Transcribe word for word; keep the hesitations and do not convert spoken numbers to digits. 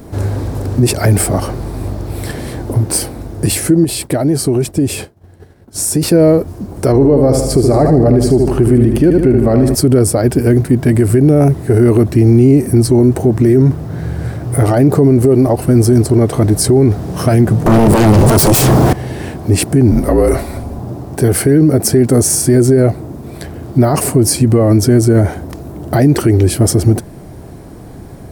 nicht einfach. Und ich fühle mich gar nicht so richtig sicher, darüber was zu sagen, weil ich so privilegiert bin, weil ich zu der Seite irgendwie der Gewinner gehöre, die nie in so ein Problem reinkommen würden, auch wenn sie in so einer Tradition reingeboren wären, was ich nicht bin. Aber der Film erzählt das sehr, sehr nachvollziehbar und sehr, sehr eindringlich, was das mit